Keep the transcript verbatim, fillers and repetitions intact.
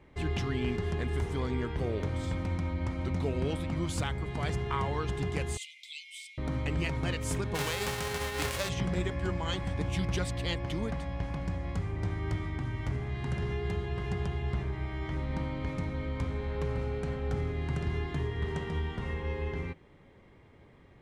your dream and fulfilling your goals. The goals that you have sacrificed hours to get so close and yet let it slip away because you made up your mind that you just can't do it.